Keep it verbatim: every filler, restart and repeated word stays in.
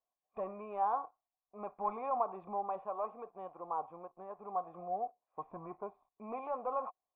ταινία με πολύ ρομαντισμό μέσα, αλλά όχι με την έννοια του ρομαντισμού, με την έννοια του ρομαντισμού. Πώς την είπες? Million Dollar